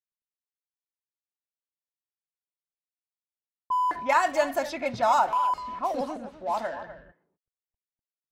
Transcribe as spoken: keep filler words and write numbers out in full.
Yeah, I've done such a good job. How old is this water?